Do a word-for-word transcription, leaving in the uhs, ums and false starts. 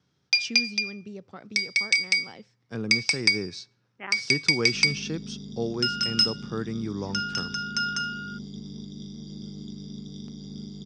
choose you and be a part, be your partner in life. And let me say this. Yeah. Situationships always end up hurting you long term.